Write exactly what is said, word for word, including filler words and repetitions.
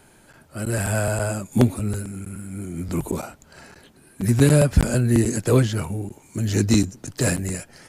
معناها ممكن ندركوها. لذا فاني اتوجه من جديد بالتهنئه